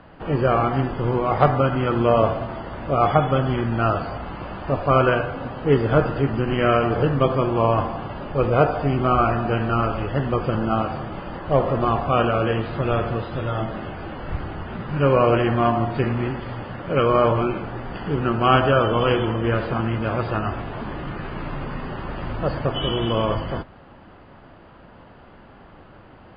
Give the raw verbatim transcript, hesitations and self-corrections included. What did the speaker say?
إذا عملته أحبني الله وأحبني الناس، فقال اذهب في الدنيا يحبك الله واذهب فيما عند الناس يحبك الناس، أو كما قال عليه الصلاة والسلام. رواه الإمام الترمذي، رواه ابن ماجه وغيره بأسانيد حسنة. أستغفر الله.